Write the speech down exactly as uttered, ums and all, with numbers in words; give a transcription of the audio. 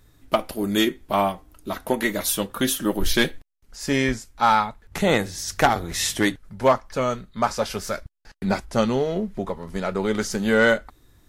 patronné par la congrégation Christ le Rocher. C'est à quinze Carey Street, Brockton, Massachusetts. Nathanou, pour qu'on vienne adorer le Seigneur